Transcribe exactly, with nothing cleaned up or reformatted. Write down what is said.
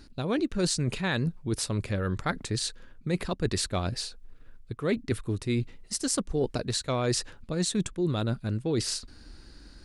Now, any person can, with some care and practice, make up a disguise. The great difficulty is to support that disguise by a suitable manner and voice.